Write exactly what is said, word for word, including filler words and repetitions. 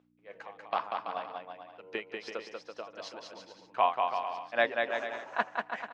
You get cock, like, like, like the big, big stuff, stuff, stuff, stuff, cock, and I, and I,